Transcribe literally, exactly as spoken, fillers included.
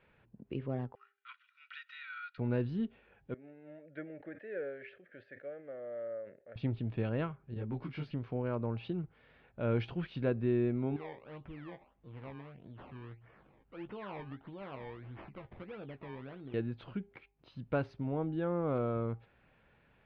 et voilà quoi. Pour compléter euh, ton avis, euh, de mon côté, euh, je trouve que c'est quand même un, un film qui me fait rire. Il y a beaucoup de choses qui me font rire dans le film. Euh, je trouve qu'il a des moments un peu lourds, vraiment. Il se... Autant à découvrir, euh, je supporte très bien la bataille à l'âme, mais il y a des trucs qui passent moins bien. Euh...